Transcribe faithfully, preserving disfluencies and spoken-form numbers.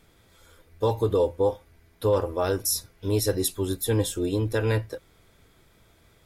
Poco dopo, Torvalds mise a disposizione su Internet